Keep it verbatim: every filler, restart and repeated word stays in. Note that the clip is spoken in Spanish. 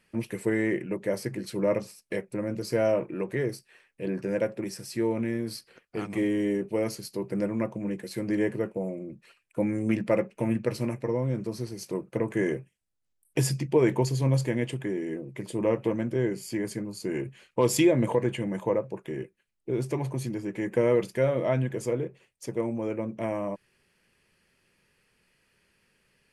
Digamos que fue lo que hace que el celular actualmente sea lo que es, el tener actualizaciones, Ah, el no. que puedas esto, tener una comunicación directa con, con mil, par- con mil personas, perdón. Entonces, esto, creo que ese tipo de cosas son las que han hecho que, que el celular actualmente siga haciéndose, o siga, mejor dicho, en mejora, porque estamos conscientes de que cada vez, cada año que sale, saca un modelo